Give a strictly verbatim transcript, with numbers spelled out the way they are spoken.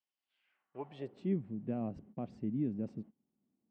O objetivo das parcerias, dessas